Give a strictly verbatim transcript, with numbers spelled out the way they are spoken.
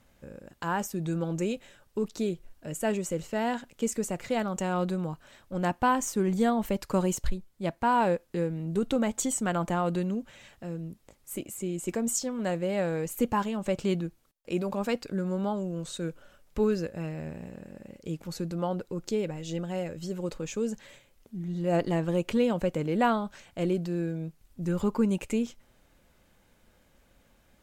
euh, à se demander « Ok, euh, ça je sais le faire, qu'est-ce que ça crée à l'intérieur de moi ?» On n'a pas ce lien en fait corps-esprit, il n'y a pas euh, euh, d'automatisme à l'intérieur de nous, euh, c'est, c'est, c'est comme si on avait euh, séparé en fait les deux. Et donc en fait, le moment où on se pose euh, et qu'on se demande « Ok, bah, j'aimerais vivre autre chose », la, la vraie clé en fait elle est là, hein, elle est de, de reconnecter